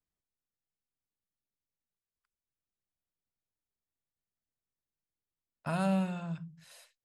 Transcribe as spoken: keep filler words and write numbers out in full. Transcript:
Aa,